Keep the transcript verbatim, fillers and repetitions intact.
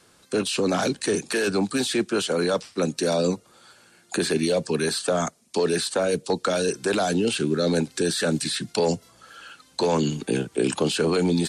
personal que, que desde un principio se había planteado que sería por esta, por esta época de, del año. Seguramente se anticipó con el, el Consejo de Ministros